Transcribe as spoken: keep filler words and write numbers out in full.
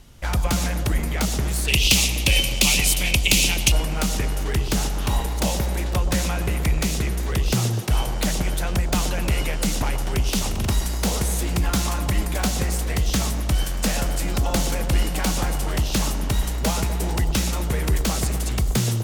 Government bring a precision, them policemen in a ton of depression. All people them are living in depression. Now can you tell me about the negative vibration? For cinema bigger the station, tell till of a bigger vibration. One original very positive.